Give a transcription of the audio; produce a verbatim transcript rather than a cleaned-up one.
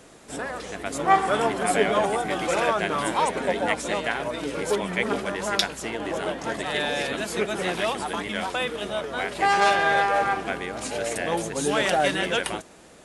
La façon dont les travailleurs ont été traités, c'est totalement inacceptable. Et ce qu'on fait qu'on va laisser partir des emplois de qualité comme ça, pour donner leur... Ouais, pour A V A, ça, c'est... Oui, au Canada.